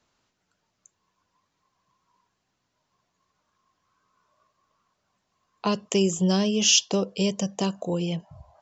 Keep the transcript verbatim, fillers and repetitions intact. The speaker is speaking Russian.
А ты знаешь, что это такое?